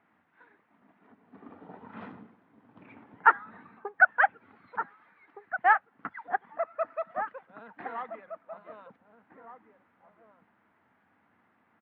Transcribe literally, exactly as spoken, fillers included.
Here, I'll get him. Here, I'll get him.